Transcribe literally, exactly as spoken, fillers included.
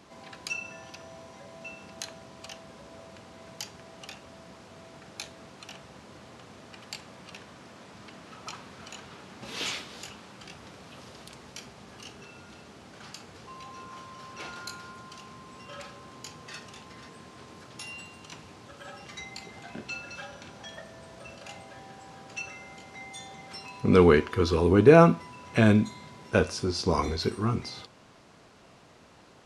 And the weight goes all the way down, and that's as long as it runs.